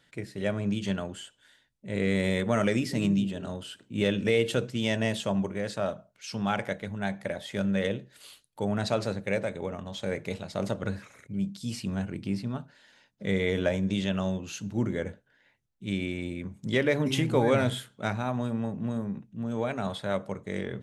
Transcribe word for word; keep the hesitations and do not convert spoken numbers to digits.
que se llama Indigenous. Eh, bueno, le dicen Indigenous y él de hecho tiene su hamburguesa, su marca, que es una creación de él, con una salsa secreta que bueno, no sé de qué es la salsa, pero es riquísima, es riquísima. Eh, la Indigenous Burger. Y, y él es un Qué chico, bueno, buena. es, ajá, muy, muy, muy, muy buena, o sea, porque